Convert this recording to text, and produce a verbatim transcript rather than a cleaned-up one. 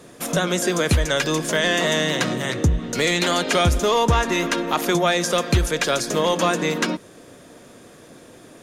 After me see what friend I do friend. Me not trust nobody. I feel why it's up you fi trust nobody.